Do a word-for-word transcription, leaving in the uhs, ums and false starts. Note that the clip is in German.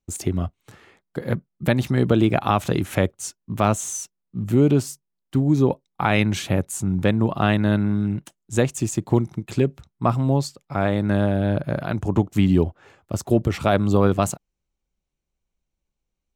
das Thema. Wenn ich mir überlege, After Effects, was würdest du so einschätzen, wenn du einen sechzig Sekunden Clip machen musst, eine, ein Produktvideo, was grob beschreiben soll, was